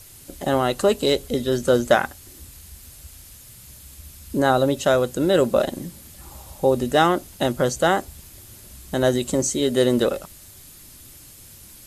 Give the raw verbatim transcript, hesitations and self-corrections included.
And when I click it, it just does that. Now let me try with the middle button. Hold it down and press that. And as you can see, it didn't do it.